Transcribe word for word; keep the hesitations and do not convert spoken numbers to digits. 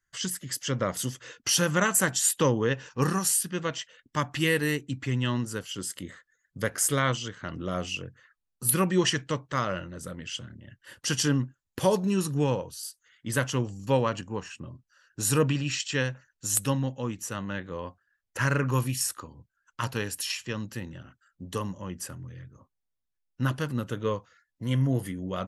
wszystkich sprzedawców, przewracać stoły, rozsypywać papiery i pieniądze wszystkich wekslarzy, handlarzy. Zrobiło się totalne zamieszanie. Przy czym podniósł głos i zaczął wołać głośno: zrobiliście z domu ojca mego targowisko, a to jest świątynia, dom ojca mojego. Na pewno tego nie mówił ładnie.